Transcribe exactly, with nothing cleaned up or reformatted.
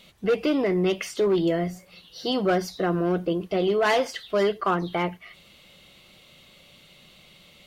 Within the next two years, he was promoting televised full-contact